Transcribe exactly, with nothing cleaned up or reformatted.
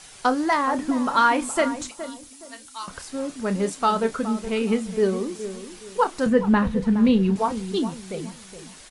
A lad whom I sent to Oxford when his father couldn't pay his bills. What does it matter to me what he thinks?